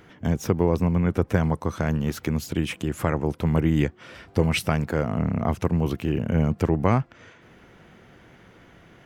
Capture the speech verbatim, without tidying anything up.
Це була знаменита тема кохання із кінострічки «Farewell to Maria». Томаш Станька, автор музики «Труба».